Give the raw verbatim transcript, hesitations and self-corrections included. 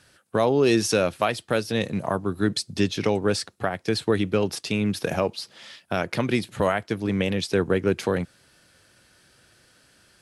Raul is uh, vice president in Arbor Group's digital risk practice, where he builds teams that helps uh, companies proactively manage their regulatory